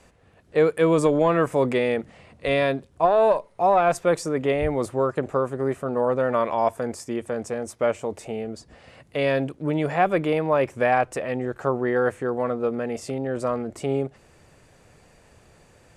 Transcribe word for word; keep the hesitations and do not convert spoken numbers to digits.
It, it was a wonderful game. And all all aspects of the game was working perfectly for Northern on offense, defense, and special teams. And when you have a game like that to end your career, if you're one of the many seniors on the team,